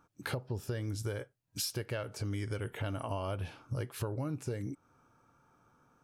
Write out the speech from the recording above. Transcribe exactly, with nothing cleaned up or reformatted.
a couple things that stick out to me that are kind of odd. Like, for one thing,